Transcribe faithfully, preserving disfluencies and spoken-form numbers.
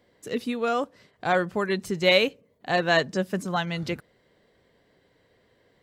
if you will, uh, reported today uh, that defensive lineman Jake